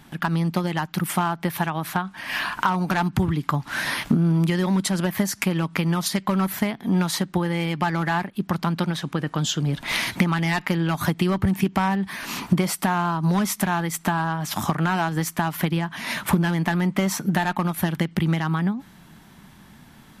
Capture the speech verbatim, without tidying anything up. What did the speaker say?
acercamiento de la trufa de Zaragoza a un gran público. Yo digo muchas veces que lo que no se conoce no se puede valorar y por tanto no se puede consumir. De manera que el objetivo principal de esta muestra, de estas jornadas, de esta feria, fundamentalmente es dar a conocer de primera mano